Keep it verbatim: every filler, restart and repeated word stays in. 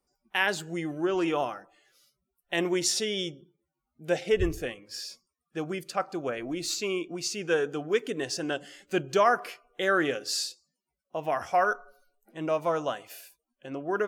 as we really are. And we see the hidden things that we've tucked away. We see, we see the, the wickedness and the, the dark areas of our heart and of our life. And the Word of